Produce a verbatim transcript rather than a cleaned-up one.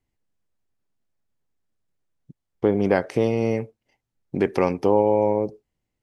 Pues mira que de pronto